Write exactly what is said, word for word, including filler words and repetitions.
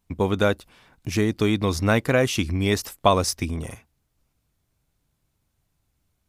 povedať, že je to jedno z najkrajších miest v Palestíne.